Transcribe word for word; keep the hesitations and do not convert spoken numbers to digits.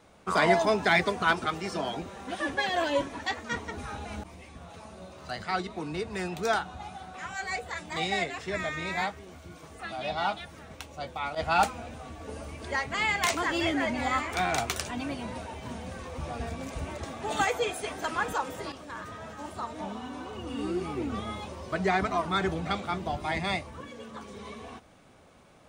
สายยังคล่องใจต้องตามคำที่สองไม่อร่อยใส่ข้าวญี่ปุ่นนิดนึงเพื่อเอาอะไรสั่งได้นี่เชื่อมแบบนี้ครับใส่เลยครับใส่ปากเลยครับอยากได้อะไรสั่งได้เลยนะอันนี้ไม่กินกุ้งร้อยสี่สิบแซลมอนสองสี่ค่ะกุ้งสองหกบรรยายมันออกมาเดี๋ยวผมทำคำต่อไปให้